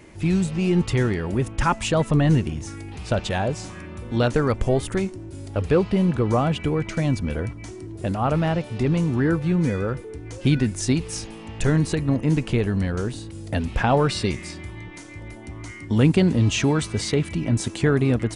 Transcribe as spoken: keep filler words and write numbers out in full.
Fuse the interior with top-shelf amenities such as leather upholstery, a built-in garage door transmitter, an automatic dimming rear-view mirror, heated seats, turn signal indicator mirrors, and power seats. Lincoln ensures the safety and security of its